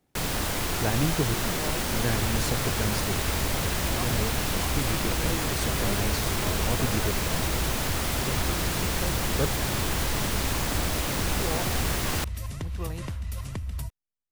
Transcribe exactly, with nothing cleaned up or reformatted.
planning तो होती है, मेरा एनिमे सबको प्लान्स दे उसकी वीडियो प्लान्स बहुत ही वीडियो बट